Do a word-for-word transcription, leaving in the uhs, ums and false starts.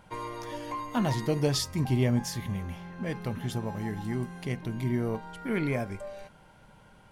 αναζητώντας την κυρία Μητσιχνίνη, με τον Χρήστο Παπαγεωργίου και τον κύριο Σπύρο Ηλιάδη.